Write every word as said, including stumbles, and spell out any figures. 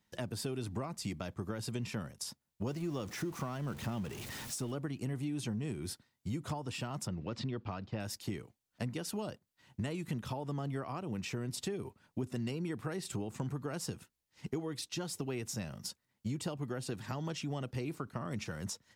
Episode is brought to you by Progressive Insurance. Whether you love true crime or comedy, celebrity interviews or news, you call the shots on what's in your podcast queue. And guess what? Now you can call them on your auto insurance too with the Name Your Price tool from Progressive. It works just the way it sounds. You tell Progressive how much you want to pay for car insurance,